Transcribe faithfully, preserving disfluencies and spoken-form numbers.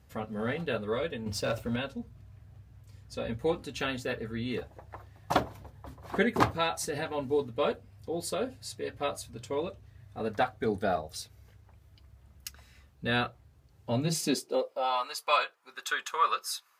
Front Marine down the road in South Fremantle. So important to change that every year. Critical parts to have on board the boat, also spare parts for the toilet, are the duckbill valves. Now, on this system, uh, on this boat with the two toilets,